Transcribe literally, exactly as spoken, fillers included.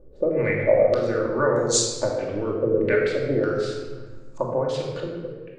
Suddenly, however, there arose, as it were from the depths of the earth, a voice of comfort.